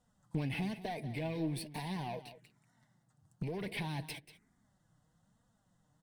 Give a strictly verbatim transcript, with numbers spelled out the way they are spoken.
When Hathach goes out, Mordecai t-